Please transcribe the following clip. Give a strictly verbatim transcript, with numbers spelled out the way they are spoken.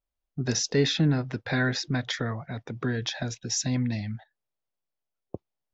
The station of the Paris Metro at the bridge has the same name.